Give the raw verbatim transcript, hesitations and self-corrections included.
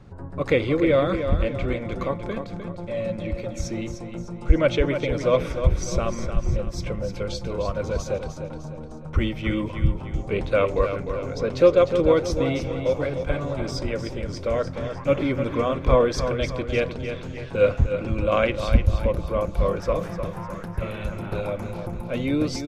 Okay, here we are entering the cockpit, and you can see pretty much everything is off. Some instruments are still on, as I said. Preview, beta, work in progress. I tilt up towards the overhead panel, you see everything is dark. Not even the ground power is connected yet. The blue light for the ground power is off. And um, I use